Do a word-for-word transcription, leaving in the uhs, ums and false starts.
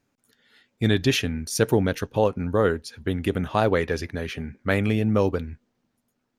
In addition, several metropolitan roads have been given highway designation, mainly in Melbourne.